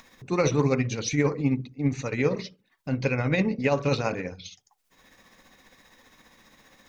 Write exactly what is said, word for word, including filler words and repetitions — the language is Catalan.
estructures d'organització inferiors, entrenament i altres àrees.